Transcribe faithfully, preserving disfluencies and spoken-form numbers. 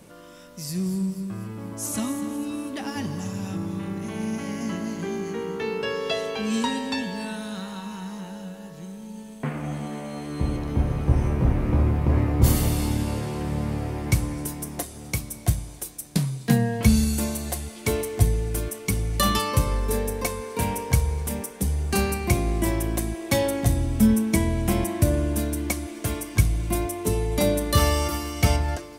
Dù sống đã làm em nghiêng ngả vì